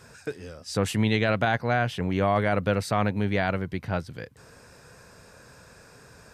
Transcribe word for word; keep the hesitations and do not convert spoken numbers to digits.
Yeah. Social media got a backlash, and we all got a better Sonic movie out of it because of it.